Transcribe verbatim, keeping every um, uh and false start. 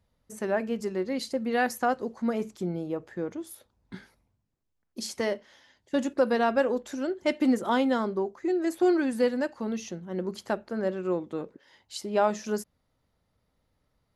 Mesela geceleri işte birer saat okuma etkinliği yapıyoruz. İşte çocukla beraber oturun, hepiniz aynı anda okuyun ve sonra üzerine konuşun. Hani bu kitapta neler oldu? İşte ya şurası